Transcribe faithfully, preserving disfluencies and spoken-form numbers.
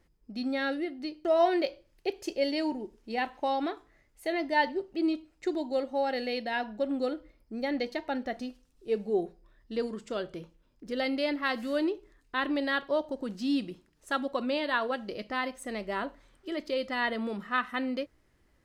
ndi ñawirdi townde etti e lewru yarkoma Sénégal yuɓɓini cuɓogol hoore leyda gongol ñande capantati e goo lewru colte jila nden ha joni arminat o koko jiiɓi sabu ko meeɗa wadde e tarik Sénégal ila ceytare mum ha hande